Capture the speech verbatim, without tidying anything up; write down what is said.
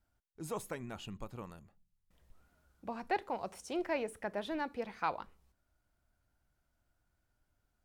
Zostań naszym patronem. Bohaterką odcinka jest Katarzyna Pierchała.